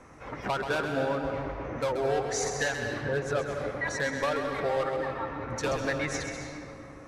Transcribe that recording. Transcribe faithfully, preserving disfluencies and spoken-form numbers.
Furthermore, the oak stem is a symbol for Germany's